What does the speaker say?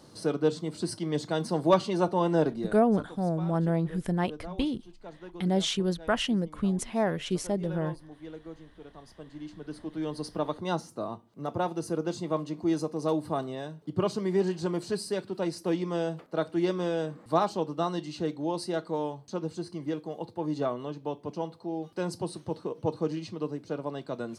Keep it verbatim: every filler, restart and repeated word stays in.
serdecznie wszystkim mieszkańcom właśnie za tą energię. The girl went home wondering who the knight could be, and as she was brushing the queen's hair, she said to her, wiele godzin, które tam spędziliśmy dyskutując o sprawach miasta. Naprawdę serdecznie wam dziękuję za to zaufanie i proszę mi wierzyć, że my wszyscy, jak tutaj stoimy, traktujemy wasz oddany dzisiaj głos jako przede wszystkim wielką odpowiedzialność, bo od początku w ten sposób podcho- podchodziliśmy do tej przerwanej kadencji.